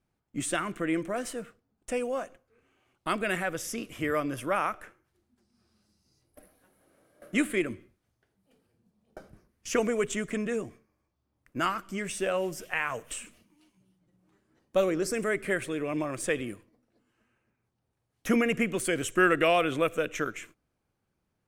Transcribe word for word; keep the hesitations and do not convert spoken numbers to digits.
You sound pretty impressive. Tell you what, I'm going to have a seat here on this rock. You feed them. Show me what you can do. Knock yourselves out. By the way, listen very carefully to what I'm going to say to you. Too many people say the Spirit of God has left that church.